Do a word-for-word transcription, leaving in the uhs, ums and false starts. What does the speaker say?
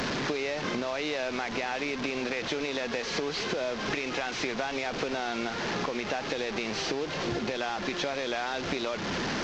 Noi, maghiarii din regiunile de sus, prin Transilvania până în comitatele din sud, de la picioarele Alpilor